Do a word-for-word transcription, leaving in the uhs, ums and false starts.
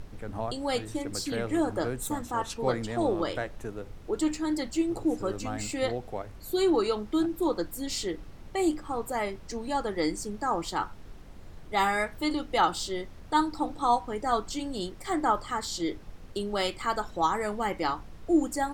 因为天气热的散发出了臭味，我就穿着军裤和军靴，所以我用蹲坐的姿势背靠在主要的人行道上。然而菲利表示，当同袍回到军营看到他时，因为他的华人外表误将